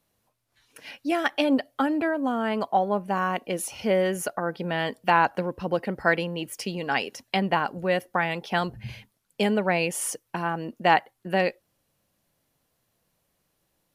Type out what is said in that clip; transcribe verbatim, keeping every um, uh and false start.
Yeah, and underlying all of that is his argument that the Republican Party needs to unite, and that with Brian Kemp in the race, um, that the